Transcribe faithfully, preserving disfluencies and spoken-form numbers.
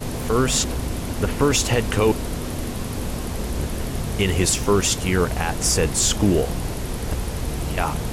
First, the first head coach in his first year at said school. Yeah,